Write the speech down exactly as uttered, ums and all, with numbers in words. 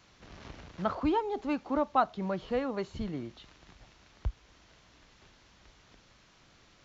нахуя мне твои куропатки михаил васильевич